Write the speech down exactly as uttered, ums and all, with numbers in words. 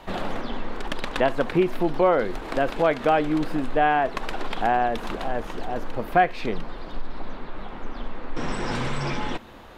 That's a peaceful bird. That's why God uses that as, as, as perfection.